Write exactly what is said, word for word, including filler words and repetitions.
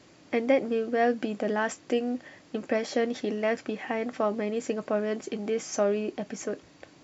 and that may well be the lasting impression he left behind for many Singaporeans in this sorry episode